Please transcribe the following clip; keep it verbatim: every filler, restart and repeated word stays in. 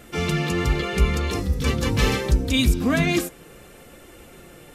His grace